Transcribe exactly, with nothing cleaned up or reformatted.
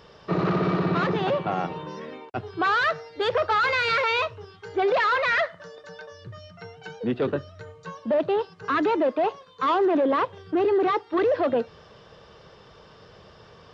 माँ देखो कौन आया है, जल्दी आओ ना। नीचे उतर। बेटे आ गए बेटे, आओ मेरे लाल, मेरी मुराद पूरी हो गई।